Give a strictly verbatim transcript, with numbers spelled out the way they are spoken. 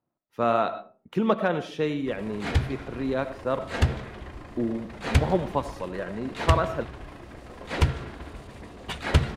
فكل ما كان الشيء يعني فيه حرية أكثر وما هو مفصل يعني صار أسهل.